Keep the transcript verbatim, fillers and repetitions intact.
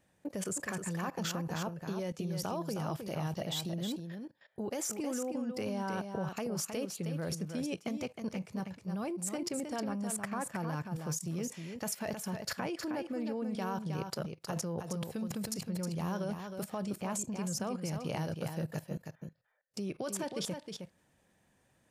dass es Kakerlaken schon gab, ehe Dinosaurier auf der Erde erschienen. U S-Geologen der Ohio State University entdeckten ein knapp neun Zentimeter langes Kakerlakenfossil, das vor etwa dreihundert Millionen Jahren lebte, also rund fünfundfünfzig Millionen Jahre, bevor die ersten Dinosaurier die Erde bevölkerten. Die urzeitliche